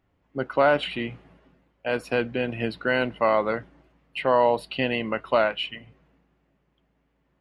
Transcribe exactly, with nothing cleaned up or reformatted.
McClatchy, as had been his grandfather, Charles Kenny McClatchy.